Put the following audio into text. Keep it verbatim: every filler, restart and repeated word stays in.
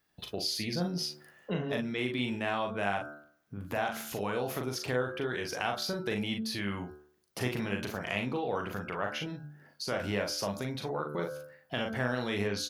multiple seasons. Mm-hmm. And maybe now that that foil for this character is absent, they need to take him in a different angle or a different direction so that he has something to work with. And apparently his